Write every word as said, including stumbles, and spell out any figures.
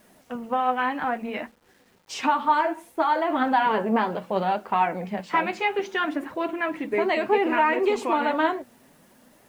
واقعا عالیه. چهار ساله من دارم از این بنده خدا کار میکشم. همه چی هم توش جا میشه. خودتون هم میتونید برید. نگاه کنید رنگش مال من